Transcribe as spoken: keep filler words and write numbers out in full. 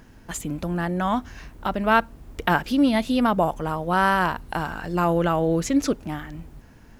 ตัดสินตรงนั้นเนาะเอาเป็นว่าพี่มีหน้าที่มาบอกเราว่าเราเราสิ้นสุดงาน